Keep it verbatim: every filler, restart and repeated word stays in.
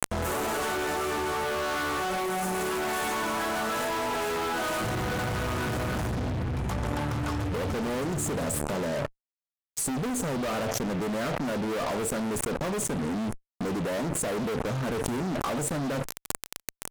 සිරස්තල සුබ සෞද ආරක්ෂණ දිනයක් නඩුව අවසන් ලෙස පවසමින් මෙඩිබැංක් සයිබර් ප්‍රහාරකින් අවසන්